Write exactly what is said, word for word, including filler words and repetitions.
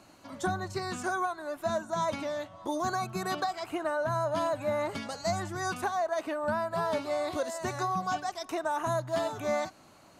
I'm trying to chase her running as fast as I can, but when I get it back, I cannot love again. My legs real tight, I can run again. Put a sticker on my back, I cannot hug again.